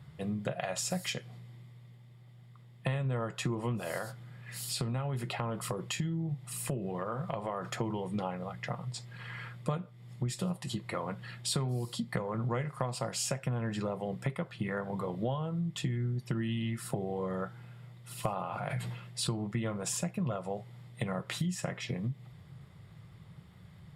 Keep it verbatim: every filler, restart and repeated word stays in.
in the S section. And there are two of them there. So now we've accounted for two, four of our total of nine electrons. But we still have to keep going. So we'll keep going right across our second energy level and pick up here, and we'll go one, two, three, four, five. So we'll be on the second level in our P section.